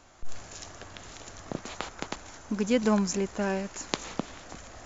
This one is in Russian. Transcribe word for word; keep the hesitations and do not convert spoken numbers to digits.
где дом взлетает